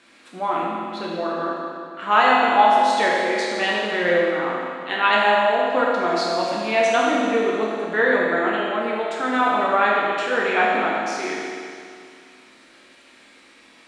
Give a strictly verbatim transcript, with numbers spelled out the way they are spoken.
One, said Mortimer. High up an awful staircase commanding the burial ground, and I have a whole clerk to myself, and he has nothing to do but look at the burial ground, and what he will turn out when arrived at maturity I cannot conceive.